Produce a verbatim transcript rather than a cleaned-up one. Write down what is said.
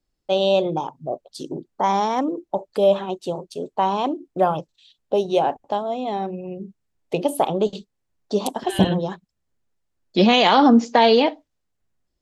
T là một triệu tám. Ok, hai triệu một triệu tám. Rồi, bây giờ tới um, tiền khách sạn đi. Chị hay ở khách sàn nào Ừ. vậy? Chị hay ở homestay á.